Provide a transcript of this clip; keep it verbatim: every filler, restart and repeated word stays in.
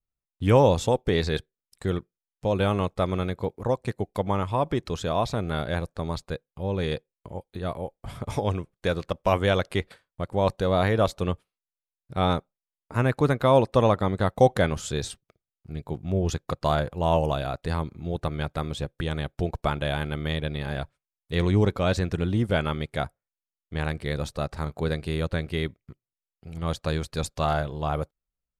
Joo, sopii siis. Kyllä Paul Di'Anno tämmöinen niinku rokkikukkomainen habitus ja asenne ehdottomasti oli ja on tietyllä tapaa vieläkin, vaikka vauhti on vähän hidastunut. Ää, hän ei kuitenkaan ollut todellakaan mikään kokenut siis niinku muusikko tai laulaja, että ihan muutamia tämmöisiä pieniä punk-bändejä ennen Maideniä ja ei ollut juurikaan esiintynyt livenä, mikä mielenkiintoista, että hän kuitenkin jotenkin noista just jostain Live